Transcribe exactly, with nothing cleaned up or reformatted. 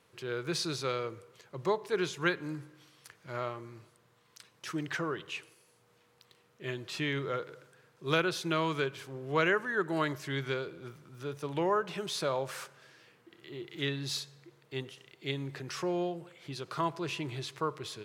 Uh, this is a, a book that is written um, to encourage and to uh, let us know that whatever you're going through, the, the, the Lord himself is in, in control. He's accomplishing his purposes.